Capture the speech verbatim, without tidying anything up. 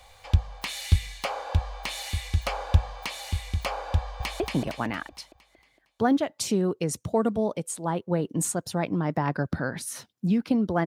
I can get one at. BlendJet two is portable, it's lightweight, and slips right in my bag or purse. You can blend